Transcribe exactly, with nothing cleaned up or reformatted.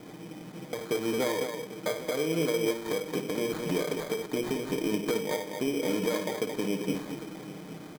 As a result, a fine layer of techniques are expected to improve of pay and job opportunities.